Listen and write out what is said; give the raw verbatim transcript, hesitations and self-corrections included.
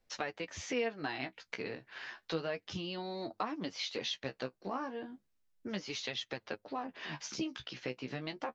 vai ter que ser, não é? Porque todo aqui um. Ah, mas isto é espetacular. Mas isto é espetacular. Sim, porque efetivamente há